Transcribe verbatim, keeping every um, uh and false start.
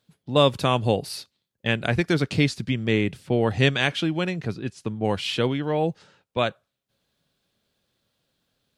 love Tom Hulce. And I think there's a case to be made for him actually winning because it's the more showy role. But